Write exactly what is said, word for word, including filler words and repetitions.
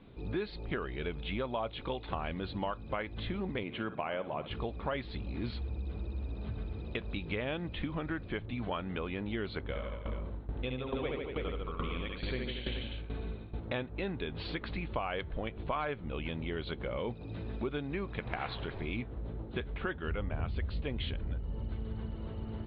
This period of geological time is marked by two major biological crises. It began two hundred fifty-one million years ago, in the wake of the Permian extinction, and ended sixty-five point five million years ago with a new catastrophe that triggered a mass extinction.